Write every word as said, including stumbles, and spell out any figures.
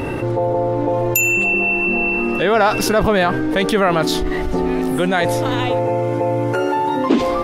Et voilà, c'est la première. Thank you very much. Good night. Bye.